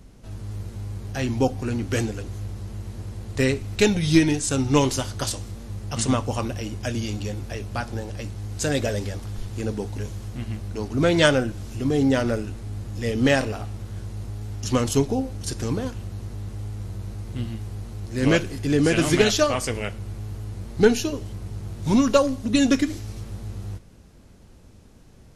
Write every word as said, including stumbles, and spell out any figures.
ay mbokk lañu benn lañu te kenn du yéene sa noon sax kaso ak sama koo xam ne ay alliés ngeen ay partenaires ay sénégalais ngeen yéen a bokk réew. donc lu may ñaanal lu may ñaanal les maires là Ousmane Sonko c'est un maire. les maires les maires de Ziguinchor c'est vrai. même chose mënul daw du génn dëkk bi.